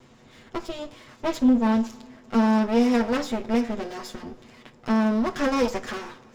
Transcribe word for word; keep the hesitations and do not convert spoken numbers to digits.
Okay, let's move on. Uh, we have last with left with the last one. Um, what color is the car?